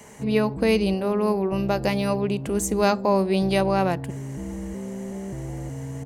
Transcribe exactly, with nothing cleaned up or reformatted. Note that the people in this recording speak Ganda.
ebyokwerinda olw'obulumbaganyi obulituusibwako obubinja bw'abatu